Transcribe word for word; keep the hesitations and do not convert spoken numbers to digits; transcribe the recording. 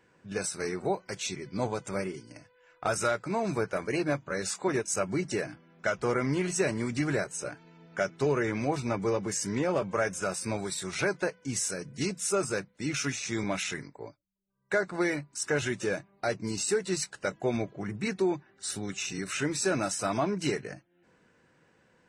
для своего очередного творения. А за окном в это время происходят события, которым нельзя не удивляться, которые можно было бы смело брать за основу сюжета и садиться за пишущую машинку. Как вы, скажите, отнесетесь к такому кульбиту, случившимся на самом деле?